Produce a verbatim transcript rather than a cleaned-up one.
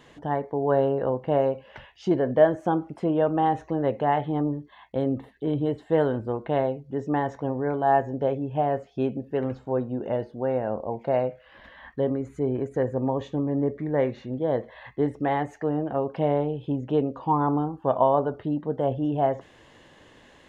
type of way, okay? She done done something to your masculine that got him in, in his feelings, okay? This masculine realizing that he has hidden feelings for you as well, okay? Let me see. It says emotional manipulation. Yes, this masculine, okay, he's getting karma for all the people that he has